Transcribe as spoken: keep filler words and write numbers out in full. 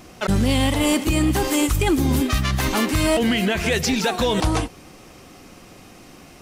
No me arrepiento de este amor, aunque... Homenaje a Gilda con...